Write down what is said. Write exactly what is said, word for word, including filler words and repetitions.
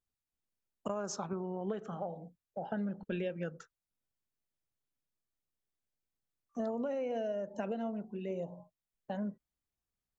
اه يا صاحبي والله طهقان طهقان من الكلية بجد. آه والله آه، تعبان أوي من الكلية. فاهم.